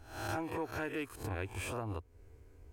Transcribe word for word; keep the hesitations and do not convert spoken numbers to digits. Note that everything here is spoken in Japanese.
環境を変えていくっていうのが一個手段だ